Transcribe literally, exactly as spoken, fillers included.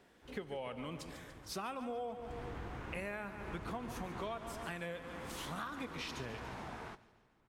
geworden. Und Salomo, er bekommt von Gott eine Frage gestellt.